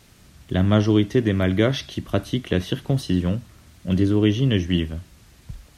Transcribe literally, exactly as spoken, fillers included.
La majorité des Malgaches qui pratiquent la circoncision ont des origines juives.